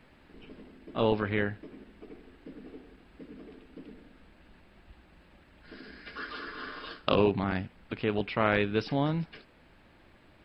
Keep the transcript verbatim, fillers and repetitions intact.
Oh, over here. Oh my. Okay, we'll try this one.